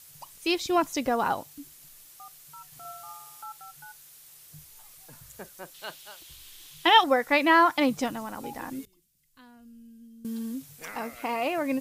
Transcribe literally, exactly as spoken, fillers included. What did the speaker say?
See if she wants to go out. I'm at work right now, and I don't know when I'll be done. Um, okay, we're gonna